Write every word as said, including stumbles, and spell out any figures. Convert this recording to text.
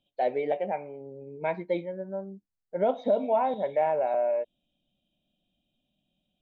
tại vì là cái thằng Man City nó nó, nó rớt sớm quá, thành ra là